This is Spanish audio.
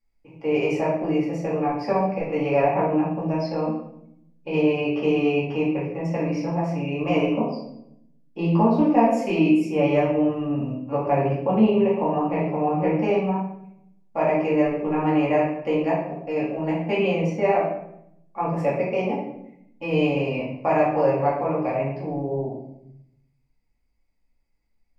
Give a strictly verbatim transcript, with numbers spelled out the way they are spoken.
Este, esa pudiese ser una opción, que te llegaras a alguna fundación eh, que, que presten servicios así médicos y consultar si, si hay algún local disponible, cómo es el, cómo es el tema, para que de alguna manera tengas eh, una experiencia, aunque sea pequeña, eh, para poderla colocar en tu,